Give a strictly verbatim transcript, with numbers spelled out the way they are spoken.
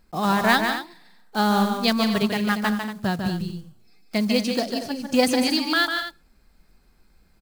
orang um, yang memberikan makan babi. Dan dia juga even dia sendiri makan